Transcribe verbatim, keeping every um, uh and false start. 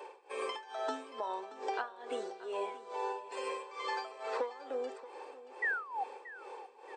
伊蒙阿利耶婆卢